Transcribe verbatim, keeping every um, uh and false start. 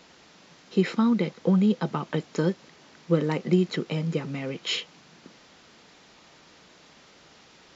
he found that only about a third were likely to end their marriage